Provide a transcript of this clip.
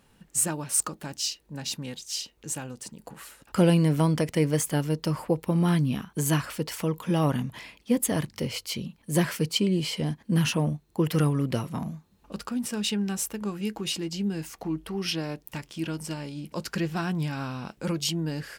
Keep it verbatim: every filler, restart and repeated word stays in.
załaskotać na śmierć zalotników. Kolejny wątek tej wystawy to chłopomania, zachwyt folklorem. Jacy artyści zachwycili się naszą kulturą ludową? Od końca osiemnastego wieku śledzimy w kulturze taki rodzaj odkrywania rodzimych